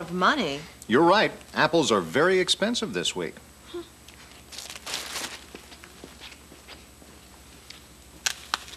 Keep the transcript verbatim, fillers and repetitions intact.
of money. You're right. Apples are very expensive this week.